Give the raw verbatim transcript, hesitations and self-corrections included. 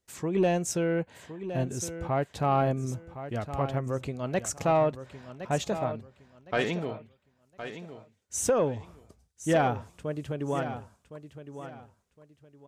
freelancer, freelancer and is part-time part yeah, part-time working on Nextcloud. Working on Nextcloud. Hi, Stefan. Hi, Ingo. Hi, Ingo. So, yeah, twenty twenty-one. Yeah, twenty twenty-one. Yeah, twenty twenty-one.